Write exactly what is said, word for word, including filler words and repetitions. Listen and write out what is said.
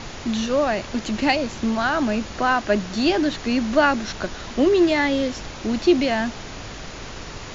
Джой, у тебя есть мама и папа, дедушка и бабушка. У меня есть, у тебя.